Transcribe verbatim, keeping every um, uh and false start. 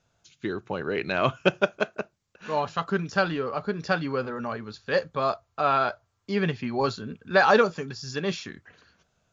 fear point right now. Gosh, I couldn't tell you. I couldn't tell you whether or not he was fit, but uh, even if he wasn't, I don't think this is an issue.